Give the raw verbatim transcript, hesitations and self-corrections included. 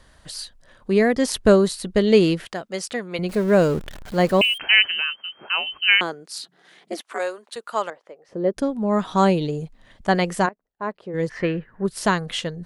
We are disposed to believe that Mister Minigorode, like all ants, is prone to color things a little more highly than exact accuracy would sanction.